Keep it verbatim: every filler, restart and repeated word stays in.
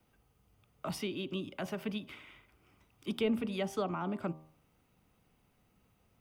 at se ind i. Altså fordi, igen, fordi jeg sidder meget med kon-